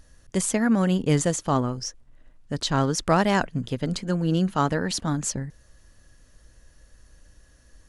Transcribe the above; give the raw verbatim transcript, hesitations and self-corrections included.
The ceremony is as follows. The child is brought out and given to the weaning father or sponsor.